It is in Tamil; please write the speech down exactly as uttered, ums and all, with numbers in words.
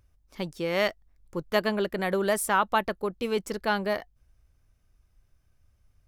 ஐய, புத்தகங்களுக்கு நடுவுல சாப்பாட்ட கொட்டி வச்சிருக்காங்க.